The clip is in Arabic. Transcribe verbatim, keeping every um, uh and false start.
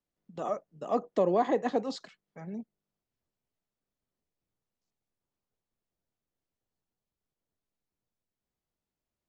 ده ده اكتر واحد اخد اوسكار، فاهمني؟